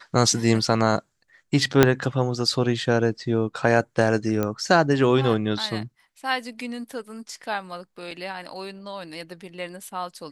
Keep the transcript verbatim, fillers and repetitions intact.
Nasıl diyeyim sana? Hiç böyle kafamızda soru işareti yok, hayat derdi yok. Sadece oyun Ha, aynen. oynuyorsun. Sadece günün tadını çıkarmalık böyle. Hani oyununu oyna ya da birilerine salça ol.